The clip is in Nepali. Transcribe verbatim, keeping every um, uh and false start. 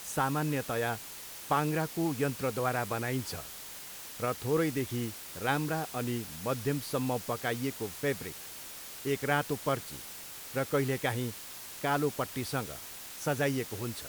सामान्यतया पाङ्ग्राको यन्त्रद्वारा बनाइन्छ र थोरैदेखि राम्रा अनि मध्यमसम्म पकाइएको फेब्रिक, एक रातो पर्ची र कहिलेकाहीँ कालो पट्टीसँग सजाइएको हुन्छ।